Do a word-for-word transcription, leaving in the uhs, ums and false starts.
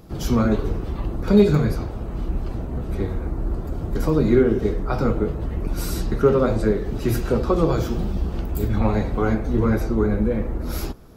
주말에 편의점에서 이렇게, 이렇게 서서 일을 이렇게 하더라고요. 그러다가 이제 디스크가 터져가지고 병원에 입원해 쓰고 있는데